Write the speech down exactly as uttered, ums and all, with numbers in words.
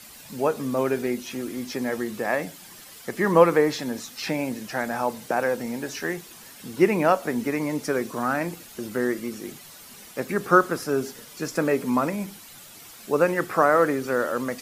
what motivates you each and every day. If your motivation is change and trying to help better the industry, getting up and getting into the grind is very easy. If your purpose is just to make money, well, then your priorities are, are mixed.